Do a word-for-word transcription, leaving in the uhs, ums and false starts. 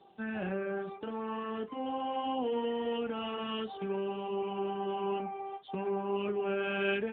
nuestra adoración. Solo eres